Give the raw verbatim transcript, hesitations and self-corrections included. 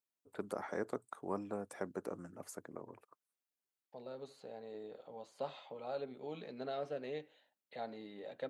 تبدأ حياتك والّا تحب تأمِّن نَفْسك الأول؟ والله بُص، يعني هو الصح والعقل بيقول إن أنا مثلًا إيه، يعني أكمّل